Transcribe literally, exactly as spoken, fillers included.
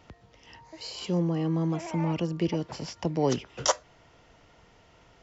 все моя мама сама разберется с тобой